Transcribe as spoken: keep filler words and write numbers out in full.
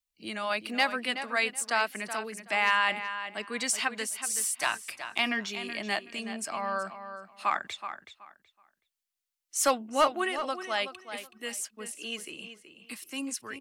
you know, I can you know, never I can get never the right get stuff, right and it's always and it's bad. bad. Like, we just like have, we this just have this stuck, stuck energy, energy in that things, that things are, are hard. hard. So what so would it what look would like, look like if this was easy? easy? If things were